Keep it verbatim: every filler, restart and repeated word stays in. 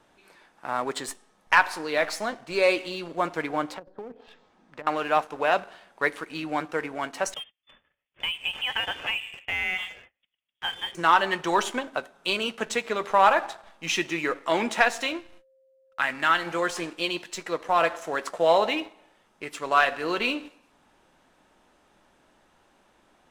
uh, which is absolutely excellent. D A E one thirty-one test source, downloaded off the web, great for E one thirty-one test. It's not an endorsement of any particular product. You should do your own testing. I'm not endorsing any particular product for its quality, its reliability,